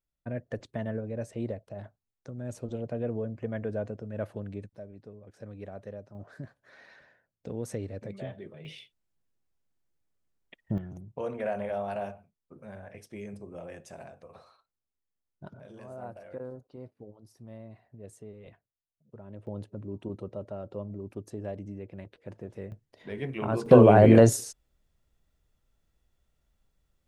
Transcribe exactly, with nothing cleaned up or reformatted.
हमारा touch panel वगैरह सही रहता है। तो मैं सोच रहा था अगर वो इम्प्लीमेंट हो जाता तो मेरा फ़ोन गिरता भी, तो अक्सर मैं गिराते रहता हूँ। तो वो सही रहता क्यों। मैं भी भाई, हम्म। फोन गिराने का हमारा एक्सपीरियंस बहुत ज़्यादा ही अच्छा रहा है तो हाँ, लेट्स और नॉट डाइवर्ट। आजकल के फ़ोन्स में जैसे पुराने फ़ोन्स में ब्लूटूथ होता था तो हम ब्लूटूथ से सारी चीज़ें कनेक्ट करते थे। लेकिन ब्लूटूथ तो आजकल अभी भी है। वायरलेस